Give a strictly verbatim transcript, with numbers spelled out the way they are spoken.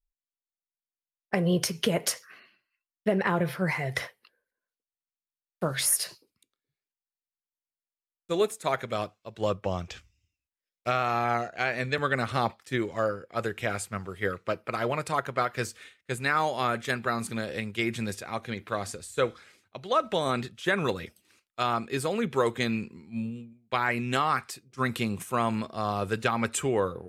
I need to get them out of her head first. So let's talk about a blood bond. Uh, and then we're going to hop to our other cast member here. But but I want to talk about, because because now uh, Jen Brown's going to engage in this alchemy process. So a blood bond generally um, is only broken by not drinking from uh, the Domateur